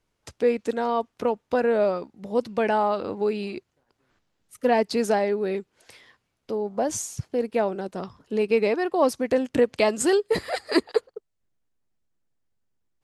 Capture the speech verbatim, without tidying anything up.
पे इतना प्रॉपर बहुत बड़ा वही स्क्रैचेस आए हुए। तो बस फिर क्या होना था, लेके गए मेरे को हॉस्पिटल, ट्रिप कैंसिल।